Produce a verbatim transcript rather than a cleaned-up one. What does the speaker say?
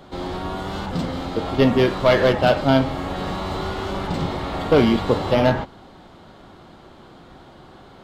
But you didn't do it quite right that time. So useless, Tanner.